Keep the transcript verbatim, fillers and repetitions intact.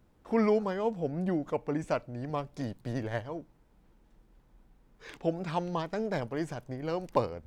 คุณรู้ไหมว่าผมอยู่กับบริษัทนี้มากี่ปีแล้วผมทำมาตั้งแต่บริษัทนี้เริ่มเปิด